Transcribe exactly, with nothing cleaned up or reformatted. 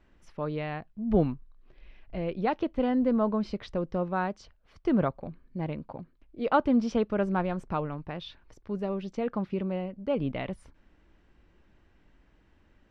swoje boom. Jakie trendy mogą się kształtować w tym roku na rynku? I o tym dzisiaj porozmawiam z Paulą Pesz, współzałożycielką firmy The Leaders.